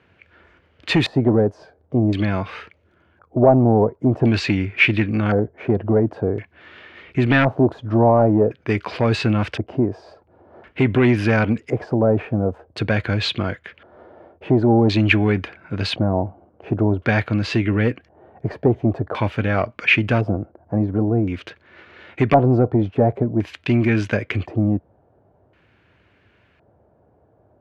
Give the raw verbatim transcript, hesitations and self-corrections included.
Two cigarettes in his mouth. One more intimacy she didn't know she had agreed to. His mouth looks dry, yet they're close enough to kiss. He breathes out an exhalation of tobacco smoke. She's always enjoyed the smell. She draws back on the cigarette, expecting to cough it out, but she doesn't, and he's relieved. He buttons up his jacket with fingers that continue